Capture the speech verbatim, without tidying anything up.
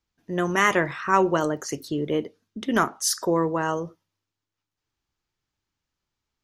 no matter how well executed, do not score well.